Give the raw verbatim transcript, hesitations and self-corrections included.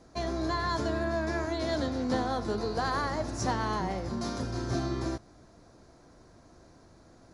Another in another lifetime.